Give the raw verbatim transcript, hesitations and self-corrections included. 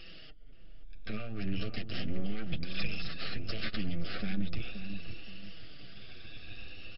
Darwin, look at that morbid face, engulfing insanity.